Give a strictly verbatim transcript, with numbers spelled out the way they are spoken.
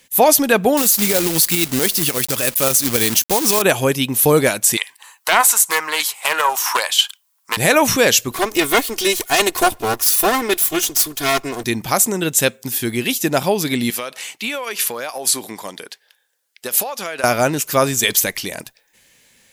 Bevor es mit der Bundesliga losgeht, möchte ich euch noch etwas über den Sponsor der heutigen Folge erzählen. Das ist nämlich HelloFresh. Mit HelloFresh bekommt ihr wöchentlich eine Kochbox voll mit frischen Zutaten und den passenden Rezepten für Gerichte nach Hause geliefert, die ihr euch vorher aussuchen konntet. Der Vorteil daran ist quasi selbsterklärend.